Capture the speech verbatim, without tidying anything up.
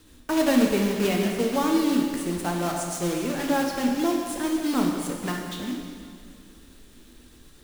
I have only been in Vienna for one week since I last saw you, and I've spent months and months at Matcham.